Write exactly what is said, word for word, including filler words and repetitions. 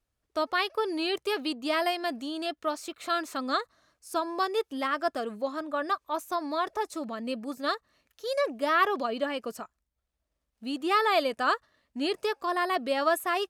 तपाईँको नृत्य विद्यालयमा दिइने प्रशिक्षणसँग सम्बन्धित लागतहरू वहन गर्न असमर्थ छु भन्ने बुझ्न किन गाह्रो भइरहेको छ? विद्यालयले त नृत्य कलालाई व्यावसायिक